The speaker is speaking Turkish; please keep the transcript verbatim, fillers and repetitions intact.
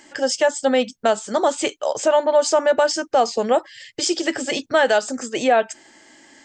arkadaşken sinemaya gitmezsin ama se- sen ondan hoşlanmaya başladıktan sonra bir şekilde kızı ikna edersin. Kız da iyi artık